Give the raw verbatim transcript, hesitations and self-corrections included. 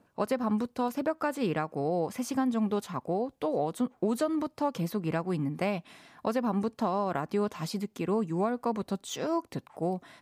어제 밤부터 새벽까지 일하고 세 시간 정도 자고 또 어전, 오전부터 계속 일하고 있는데 어제 밤부터 라디오 다시 듣기로 유월 거부터 쭉 듣고